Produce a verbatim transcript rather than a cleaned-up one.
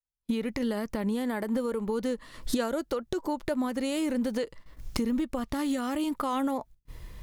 இருட்டுல தனியா நடந்து வரும்போது யாரோ தொட்டு கூப்பிட்ட மாதிரியே இருந்தது. திரும்பி பார்த்தா யாரையும் காணோம்.